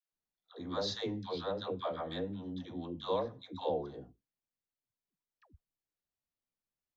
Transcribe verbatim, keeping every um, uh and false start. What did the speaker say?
Li va ser imposat el pagament d'un tribut d'or i coure.